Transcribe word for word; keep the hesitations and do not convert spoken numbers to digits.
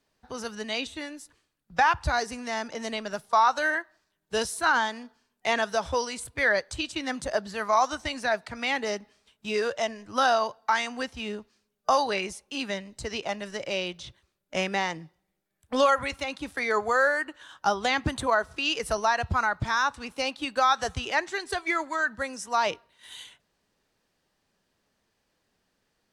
of the nations, baptizing them in the name of the Father, the Son, and of the Holy Spirit, teaching them to observe all the things I've commanded you. And lo, I am with you always, even to the end of the age. Amen. Lord, we thank you for your word, a lamp unto our feet. It's a light upon our path. We thank you, God, that the entrance of your word brings light.